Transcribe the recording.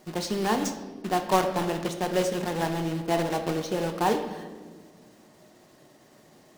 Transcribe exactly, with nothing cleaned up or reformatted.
trenta-cinc anys, d'acord amb el que estableix el reglament intern de la policia local,